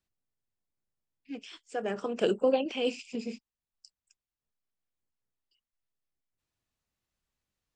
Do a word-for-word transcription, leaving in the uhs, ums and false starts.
Sao bạn không thử cố gắng thêm?